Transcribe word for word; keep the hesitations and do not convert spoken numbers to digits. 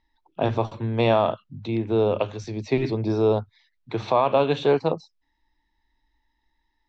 einfach mehr diese Aggressivität und diese Gefahr dargestellt hat.